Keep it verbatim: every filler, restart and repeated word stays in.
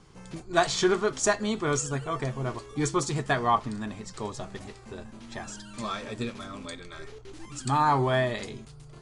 That should have upset me, but I was just like, okay, whatever. You're supposed to hit that rock and then it hits, goes up and hit the chest. Well, I, I did it my own way, didn't I? It's my way.